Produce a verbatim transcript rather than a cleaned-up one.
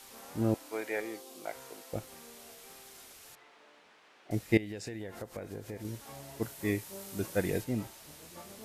No podría vivir con la culpa, aunque ella sería capaz de hacerlo porque lo estaría haciendo.